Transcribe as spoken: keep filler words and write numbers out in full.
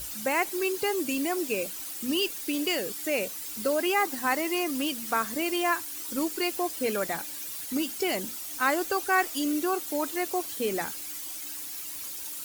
Badminton दिनम गे meet पिंड से दरिया धारे रे मीट बाहरे रेया रूप रे को खेलोडा मिटन आयतकार इंडोर कोर्ट रे को खेला।